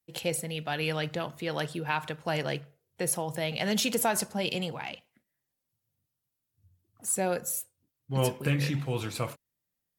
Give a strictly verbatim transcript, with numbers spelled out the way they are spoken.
kiss anybody. Like, don't feel like you have to play like this whole thing. And then she decides to play anyway. So it's, well, it's then she pulls herself